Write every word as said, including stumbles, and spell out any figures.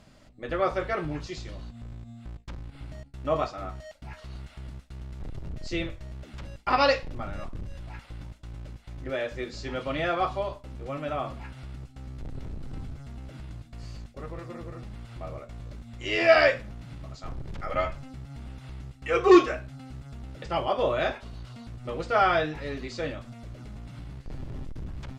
Me tengo que acercar muchísimo. No pasa nada. Sí. ¡Ah, vale! Vale, no. Iba a decir, si me ponía de abajo, igual me daban. Corre, corre, corre, corre. Vale, vale. ¡Yeah! No pasa nada. ¡Cabrón! ¡Yo puta! Está guapo, ¿eh? Me gusta el, el diseño.